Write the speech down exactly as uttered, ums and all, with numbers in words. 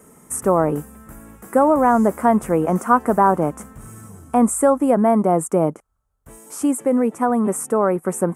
story. Go around the country and talk about it. And Sylvia Mendez did. She's been retelling the story for some